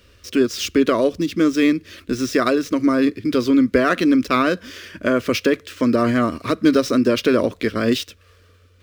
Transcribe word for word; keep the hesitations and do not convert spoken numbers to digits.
du jetzt später auch nicht mehr sehen. Das ist ja alles nochmal hinter so einem Berg in einem Tal äh, versteckt. Von daher hat mir das an der Stelle auch gereicht.